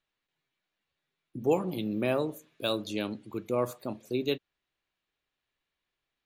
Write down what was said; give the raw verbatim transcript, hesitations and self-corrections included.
Born in Melle, Belgium, Goddorf completed